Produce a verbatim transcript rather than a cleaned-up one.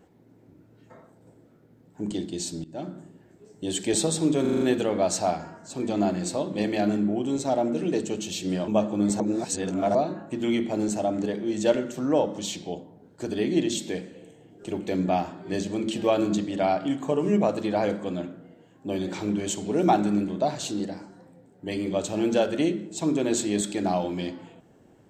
함께 읽겠습니다. 예수께서 성전에 들어가사 성전 안에서 매매하는 모든 사람들을 내쫓으시며 돈 바꾸는 사람과 세리마와 비둘기 파는 사람들의 의자를 둘러 부시고 그들에게 이르시되 기록된 바 내 집은 기도하는 집이라 일컬음을 받으리라 하였거늘 너희는 강도의 소굴을 만드는도다 하시니라. 맹인과 전원자들이 성전에서 예수께 나오매